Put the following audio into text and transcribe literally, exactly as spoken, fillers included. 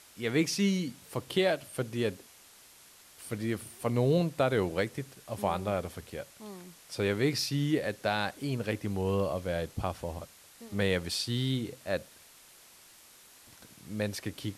jeg vil ikke sige forkert, fordi at fordi for nogen, der er det jo rigtigt, og for mm. andre er det forkert. Mm. Så jeg vil ikke sige, at der er en rigtig måde at være et parforhold. Mm. Men jeg vil sige, at man skal kigge